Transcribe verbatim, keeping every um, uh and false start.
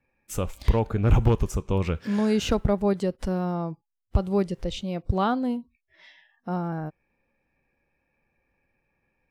впрок и наработаться тоже. Ну, еще проводят, подводят, точнее, планы,